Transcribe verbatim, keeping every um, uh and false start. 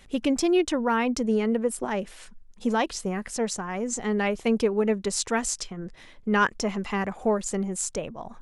He continued to ride to the end of his life. He liked the exercise, and I think it would have distressed him not to have had a horse in his stable.